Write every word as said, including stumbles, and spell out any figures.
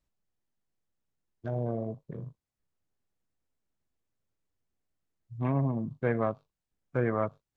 Okay. हम्म हम्म, सही बात। सही बात।